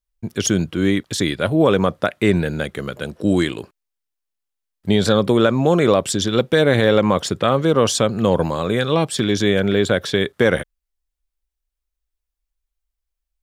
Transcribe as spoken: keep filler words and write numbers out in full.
syntyi siitä huolimatta ennennäkemätön kuilu. Niin sanotuille monilapsisille perheille maksetaan Virossa normaalien lapsilisien lisäksi perhe